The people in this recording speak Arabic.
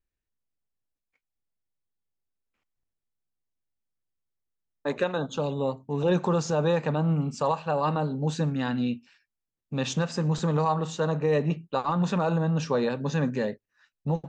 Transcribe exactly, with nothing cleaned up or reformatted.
هيكمل ان شاء الله. وغير الكرة الذهبية كمان، صلاح لو عمل موسم يعني مش نفس الموسم اللي هو عامله السنة الجاية دي، لو عمل موسم اقل منه شوية الموسم الجاي، ممكن